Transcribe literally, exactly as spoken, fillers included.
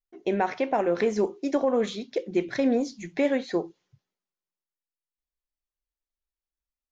est marqué par le réseau hydrologique des prémices du Péruseau.